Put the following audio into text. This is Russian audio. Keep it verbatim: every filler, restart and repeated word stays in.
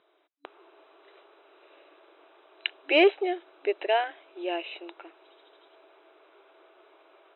песня петра ященко.